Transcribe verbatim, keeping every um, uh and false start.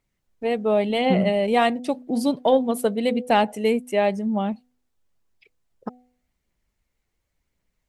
Ve böyle e, Hı. yani çok uzun olmasa bile bir tatile ihtiyacım var.